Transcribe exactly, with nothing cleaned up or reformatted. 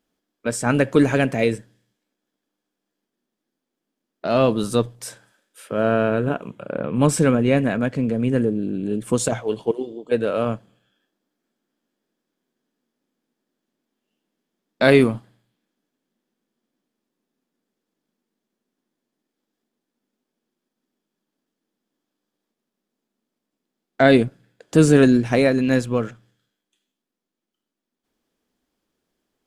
بس عندك كل حاجة انت عايزها. اه بالظبط. فلا، مصر مليانة أماكن جميلة لل- للفسح والخروج وكده اه. أيوه. أيوه، تظهر الحقيقة للناس بره.